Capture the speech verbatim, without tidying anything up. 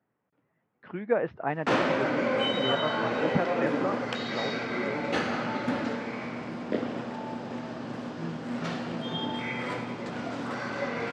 Krüger ist einer der Philosophie-Lehrer von Richard Kessler und Klaus Böhm.